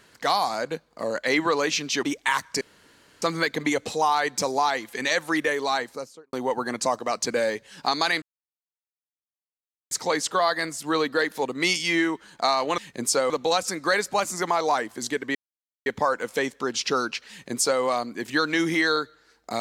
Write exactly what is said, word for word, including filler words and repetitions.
God, or a relationship, be active, something that can be applied to life, in everyday life. That's certainly what we're going to talk about today. Uh, my name is Clay Scroggins. Really grateful to meet you. Uh, one of, and so the blessing, greatest blessings of my life is get to be a part of Faith Bridge Church. And so um, if you're new here,